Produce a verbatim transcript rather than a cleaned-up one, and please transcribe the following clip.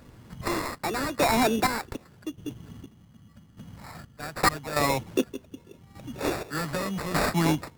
I like to head back. That's my girl. Revenge is sweet.